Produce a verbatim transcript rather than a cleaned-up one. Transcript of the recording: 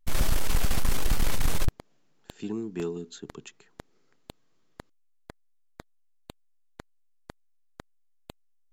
фильм белые цыпочки.